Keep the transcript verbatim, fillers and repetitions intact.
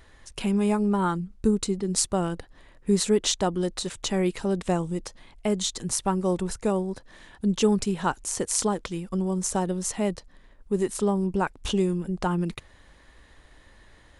came a young man, booted and spurred, whose rich doublet of cherry-coloured velvet, edged and spangled with gold, and jaunty hat set slightly on one side of his head, with its long black plume and diamond.